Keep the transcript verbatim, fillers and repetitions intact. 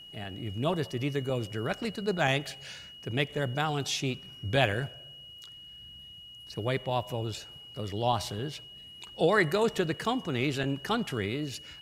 And you've noticed it either goes directly to the banks to make their balance sheet better, to wipe off those, those losses, or it goes to the companies and countries